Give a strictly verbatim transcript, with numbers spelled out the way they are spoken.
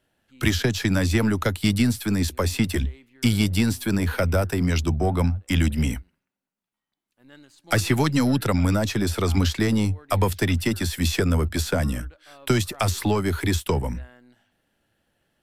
пришедший на землю как единственный Спаситель и единственный ходатай между Богом и людьми. А сегодня утром мы начали с размышлений об авторитете Священного Писания, то есть о Слове Христовом.